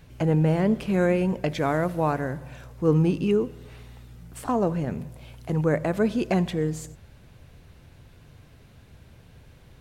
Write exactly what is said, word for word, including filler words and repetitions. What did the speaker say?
and a man carrying a jar of water will meet you. Follow him, and wherever he enters,